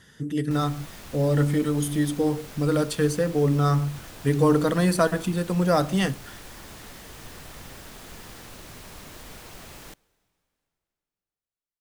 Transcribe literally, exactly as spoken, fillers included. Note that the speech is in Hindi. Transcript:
लिखना और फिर उस चीज़ को मतलब अच्छे से बोलना, रिकॉर्ड करना, ये सारी चीज़ें तो मुझे आती हैं।